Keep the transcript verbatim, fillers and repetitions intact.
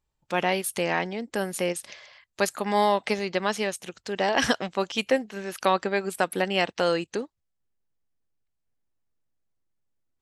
para este año, entonces, pues como que soy demasiado estructurada, un poquito, entonces como que me gusta planear todo. ¿Y tú?